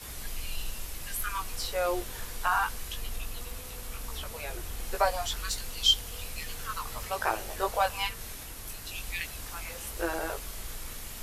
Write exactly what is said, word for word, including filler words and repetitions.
zastanowić się, a czy nie potrzebujemy. Dbanie o żywność też produktów lokalnych. Dokładnie, to jest